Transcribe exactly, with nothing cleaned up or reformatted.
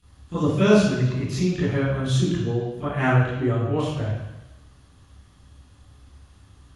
For the first minute it seemed to her unsuitable for Aaron to be on horseback.